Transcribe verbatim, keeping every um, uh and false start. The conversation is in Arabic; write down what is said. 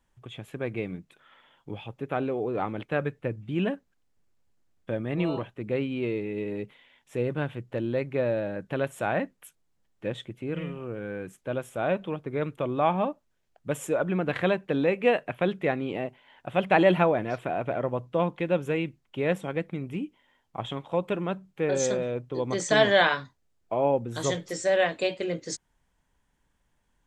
ما كنتش هسيبها جامد. وحطيت عليه، عملتها بالتتبيله فماني، اه. ورحت جاي آه، سايبها في التلاجة ثلاث ساعات. مبقاش كتير. مم. ثلاث ساعات ورحت جاي مطلعها. بس قبل ما ادخلها التلاجة قفلت يعني آه، قفلت عليها الهواء يعني، قف- قف- ربطتها كده بزي اكياس وحاجات من دي، عشان خاطر ما عشان ت- تبقى مكتومة. تسرع. اه عشان بالظبط. تسرع حكاية الامتصاص.